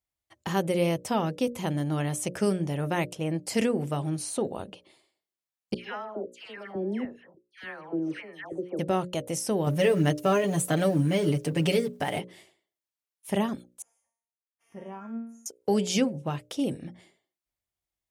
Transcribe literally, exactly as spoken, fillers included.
hade det tagit henne några sekunder och verkligen tro vad hon såg. Ja, till och med nu. Tillbaka till sovrummet var det nästan omöjligt att begripa det. Frans. Frans och Joakim.